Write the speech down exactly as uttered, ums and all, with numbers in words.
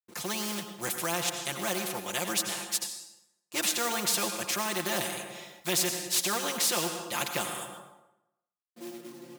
Clean, refreshed, and ready for whatever's next. Give Sterling Soap a try today. Visit sterling soap dot com.